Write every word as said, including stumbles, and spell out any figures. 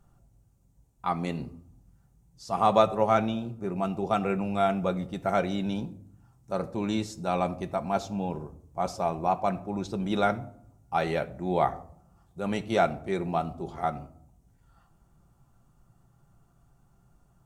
Amin. Sahabat rohani, firman Tuhan renungan bagi kita hari ini tertulis dalam kitab Mazmur pasal delapan puluh sembilan ayat dua. Demikian firman Tuhan.